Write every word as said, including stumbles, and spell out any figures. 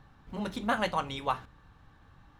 มึงมาคิดมากอะไรตอนนี้วะ